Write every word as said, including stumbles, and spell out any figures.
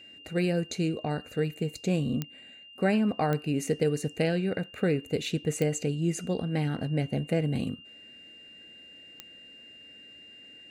three oh two Arc three fifteen, Graham argues that there was a failure of proof that she possessed a usable amount of methamphetamine.